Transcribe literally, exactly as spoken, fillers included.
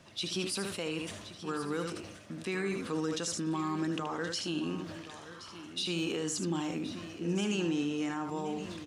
She keeps her faith. We're a really very religious mom and daughter team. She is my mini-me, and I will